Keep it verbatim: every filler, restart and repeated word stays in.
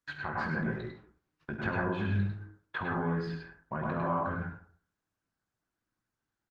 proximity, the television, toys, my dog,